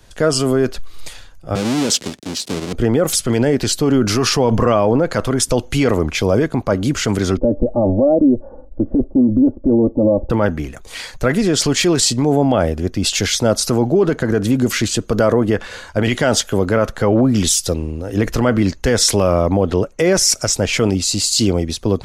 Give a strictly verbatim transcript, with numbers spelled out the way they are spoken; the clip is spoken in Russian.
рассказывает несколько историй. Например, вспоминает историю Джошуа Брауна, который стал первым человеком, погибшим в результате аварии с участием беспилотного автомобиля. Трагедия случилась седьмого мая две тысячи шестнадцатого года, когда двигавшийся по дороге американского городка Уилстон электромобиль Tesla Model S, оснащенный системой беспилотного